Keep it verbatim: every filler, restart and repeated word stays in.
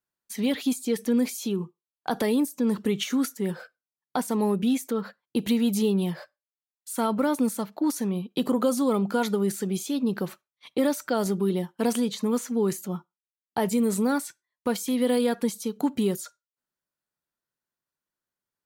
сверхъестественных сил, о таинственных предчувствиях, о самоубийствах и привидениях. Сообразно со вкусами и кругозором каждого из собеседников и рассказы были различного свойства. Один из нас, по всей вероятности, купец.